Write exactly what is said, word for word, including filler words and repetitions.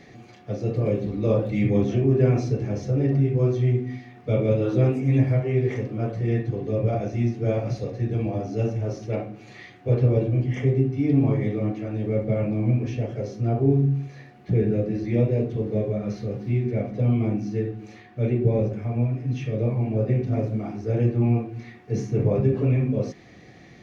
حضرت آیت الله دیباجی بودند، سید حسن دیباجی، و بعد از آن این حقیر خدمت طلاب عزیز و اساتید معزز هستم. با توجه به اینکه خیلی دیر ما اعلان کردیم و برنامه مشخص نبود، تعداد زیاد از طلاب و اساتید رفتن منزل، ولی باز همون انشاءالله آمادیم تا از محضرتون استفاده کنیم. با